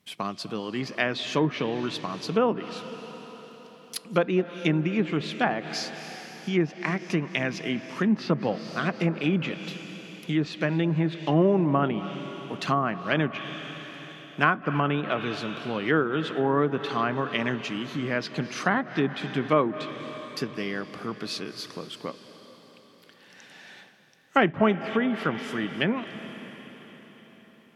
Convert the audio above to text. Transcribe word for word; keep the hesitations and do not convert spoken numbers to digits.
responsibilities as social responsibilities. But in, in these respects, he is acting as a principal, not an agent. He is spending his own money or time or energy, not the money of his employers or the time or energy he has contracted to devote to their purposes, close quote. All right, point three from Friedman.